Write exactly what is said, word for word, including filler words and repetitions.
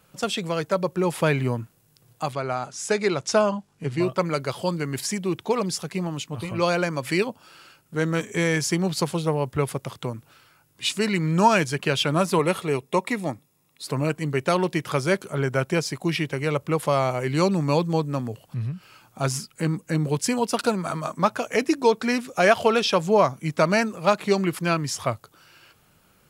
מצב שכבר הייתה בפלייאוף העליון, אבל הסגל הצר הביאו אותם לגחון, והם הפסידו את כל המשחקים המשמעותיים, לא היה להם אוויר, והם סיימו בסופו של דבר בפלייאוף התחתון. בשביל למנוע את זה, כי השנה זה הולך לאותו כיוון. זאת אומרת, אם ביתר לא תתחזק, לדעתי הסיכוי שהיא תגיע לפלייאוף העליון הוא מאוד מאוד נמוך. אז הם, הם רוצים עוד שחקן, מה קרה? אדי גוטליב היה חולה שבוע, התאמן רק יום לפני המשחק.